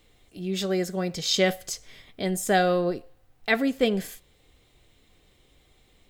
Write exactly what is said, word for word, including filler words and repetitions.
usually is going to shift. And so everything f-